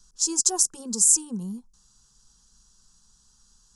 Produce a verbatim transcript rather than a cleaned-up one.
She's just been to see me.